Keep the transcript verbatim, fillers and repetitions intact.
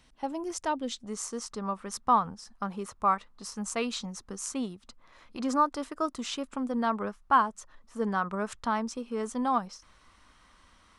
Having established this system of response, on his part, to sensations perceived, it is not difficult to shift from the number of pats to the number of times he hears a noise.